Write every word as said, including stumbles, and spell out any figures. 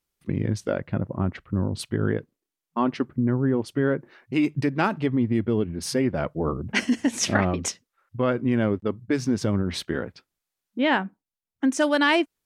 me is that kind of entrepreneurial spirit. Entrepreneurial spirit. He did not give me the ability to say that word. That's right. Um, but, you know, the business owner spirit. Yeah. And so when I